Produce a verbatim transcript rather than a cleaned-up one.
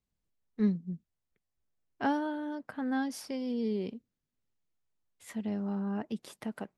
うんうん。ああ、悲しい。それは行きたかっ